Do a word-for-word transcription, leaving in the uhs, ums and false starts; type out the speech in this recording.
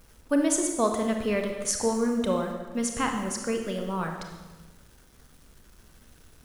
When Missus Bolton appeared at the schoolroom door, Miss Patten was greatly alarmed.